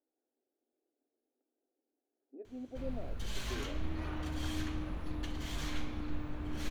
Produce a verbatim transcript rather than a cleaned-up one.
Нет, я не понимаю, что ты